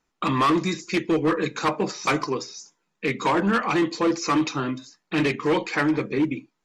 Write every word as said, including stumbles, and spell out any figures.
Among these people were a couple cyclists, a gardener I employed sometimes, and a girl carrying a baby.